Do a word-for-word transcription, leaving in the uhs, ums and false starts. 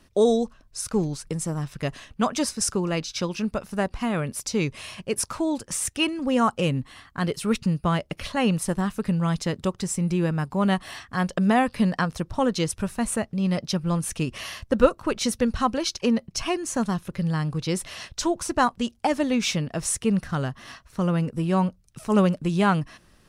all schools in South Africa, not just for school-aged children, but for their parents too. It's called Skin We Are In, and it's written by acclaimed South African writer Doctor Sindiwe Magona and American anthropologist Professor Nina Jablonski. The book, which has been published in ten South African languages, talks about the evolution of skin colour following the young, following the young